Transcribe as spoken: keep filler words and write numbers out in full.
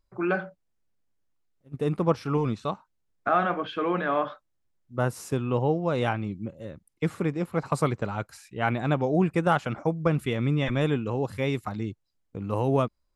كلها. انت انت برشلوني صح؟ آه، انا برشلوني اه. بس اللي هو يعني م- آه، افرض افرض حصلت العكس، يعني انا بقول كده عشان حبا في يمين يامال اللي هو خايف عليه، اللي هو